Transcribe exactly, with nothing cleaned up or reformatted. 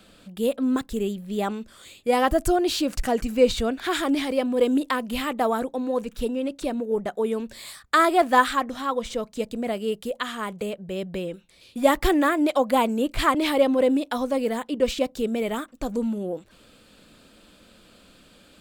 makĩrĩithia. Ya gatatũ nĩ shift cultivation. Haha nĩ harĩa mũrĩmi angĩhanda waru ũmũthĩ kĩenyo-inĩ kĩa mũgũnda ũyũ, agetha handũ ha gũcokia kĩmera gĩkĩ ahande mbembe. Ya kana nĩ organic. Haha nĩ harĩa mũrĩmi ahũthagĩra indo cia kĩmerera ta thumu.